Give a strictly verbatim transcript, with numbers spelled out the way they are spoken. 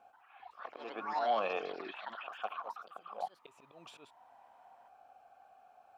L'événement est sûrement sur chaque fois très très fort. Et c'est donc ce